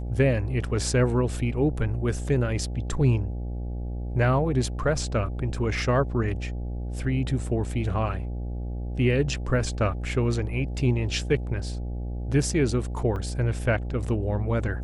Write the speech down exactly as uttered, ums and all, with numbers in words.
Then it was several feet open with thin ice between. Now it is pressed up into a sharp ridge, three to four feet high. The edge pressed up shows an eighteen inch thickness. This is, of course, an effect of the warm weather.